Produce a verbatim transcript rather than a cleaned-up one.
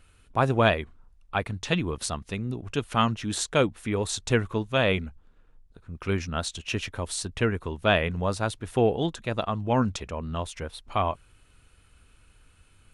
By the way, I can tell you of something that would have found you scope for your satirical vein. The conclusion as to Chichikov's satirical vein was, as before, altogether unwarranted on Nostrov's part.